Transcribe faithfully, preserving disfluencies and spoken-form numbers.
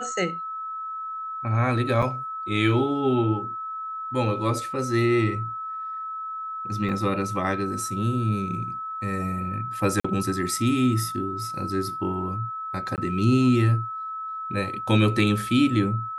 Você. Ah, legal. Eu, bom, eu gosto de fazer as minhas horas vagas assim, é, fazer alguns exercícios, às vezes vou na academia, né? Como eu tenho filho.